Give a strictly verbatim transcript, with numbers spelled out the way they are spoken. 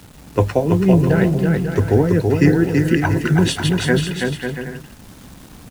The following night, the boy appeared at the alchemist's tent.